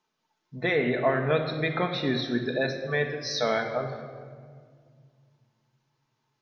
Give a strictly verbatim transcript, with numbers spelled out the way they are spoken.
They are not to be confused with the estimated sine alpha.